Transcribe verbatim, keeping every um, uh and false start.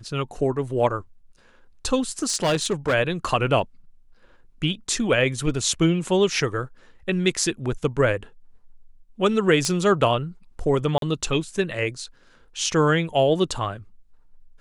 in a quart of water. Toast a slice of bread and cut it up. Beat two eggs with a spoonful of sugar and mix it with the bread. When the raisins are done, pour them on the toast and eggs, stirring all the time.